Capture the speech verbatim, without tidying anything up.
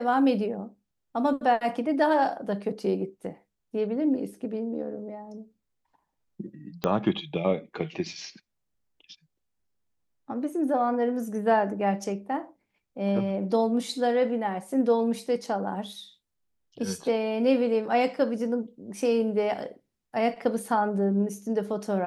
devam ediyor. Ama belki de daha da kötüye gitti. Diyebilir miyiz ki bilmiyorum yani. Daha kötü, daha kalitesiz. Ama bizim zamanlarımız güzeldi gerçekten. Ee, dolmuşlara binersin, dolmuşta çalar. Evet. İşte ne bileyim ayakkabıcının şeyinde, ayakkabı sandığının üstünde fotoğraf.